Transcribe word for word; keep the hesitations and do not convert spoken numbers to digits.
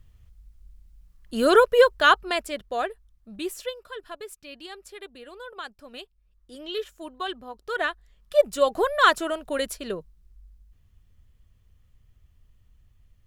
ইউরোপীয় কাপ ম্যাচের পর বিশৃঙ্খলভাবে স্টেডিয়াম ছেড়ে বেরোনোর মাধ্যমে ইংলিশ ফুটবল ভক্তরা কী জঘন্য আচরণ করেছিল!